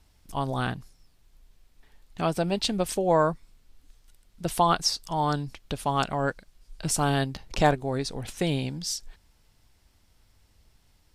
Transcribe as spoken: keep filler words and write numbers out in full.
online. Now, as I mentioned before, the fonts on DaFont are assigned categories or themes.